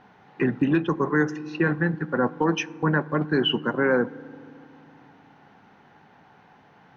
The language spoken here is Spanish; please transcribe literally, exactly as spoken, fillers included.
El piloto corrió oficialmente para Porsche buena parte de su carrera deportiva.